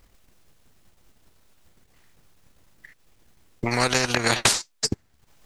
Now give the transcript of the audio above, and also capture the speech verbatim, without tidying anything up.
امال ايه اللي بيحصل؟